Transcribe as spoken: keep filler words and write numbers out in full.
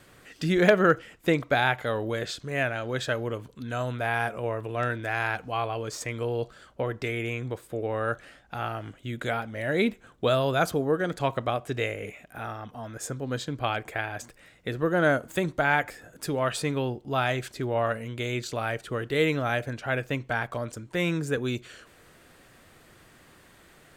Do you ever think back or wish, man, I wish I would have known that or have learned that while I was single or dating before um, you got married? Well, that's what we're going to talk about today um, on the Simple Mission podcast, is we're going to think back to our single life, to our engaged life, to our dating life, and try to think back on some things that we